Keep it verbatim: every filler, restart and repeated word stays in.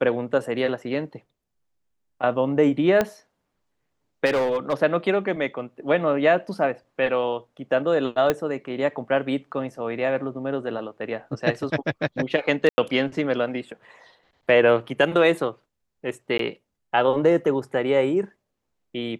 pregunta sería la siguiente. ¿A dónde irías? Pero, o sea, no quiero que me... Cont- bueno, ya tú sabes, pero quitando del lado eso de que iría a comprar bitcoins o iría a ver los números de la lotería. O sea, eso es... mucha gente lo piensa y me lo han dicho. Pero quitando eso, este, ¿a dónde te gustaría ir? Y